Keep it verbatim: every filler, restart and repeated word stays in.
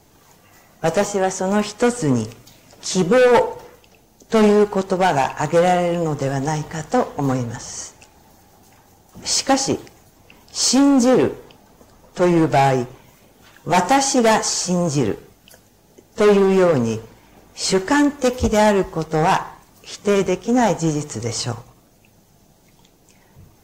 私はその一つに希望という言葉が挙げられるのではないかと思います。しかし信じるという場合、私が信じるというように主観的であることは否定できない事実でしょう。